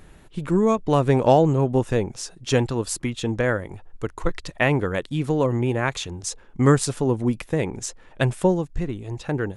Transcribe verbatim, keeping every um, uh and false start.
He grew up loving all noble things, gentle of speech and bearing, but quick to anger at evil or mean actions, merciful of weak things, and full of pity and tenderness.